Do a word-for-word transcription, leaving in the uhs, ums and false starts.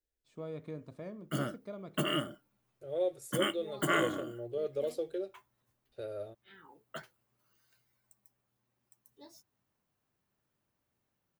شويه كده، انت فاهم، انت نفس الكلام اكيد. اه بس برضه انا كده عشان موضوع الدراسه وكده ف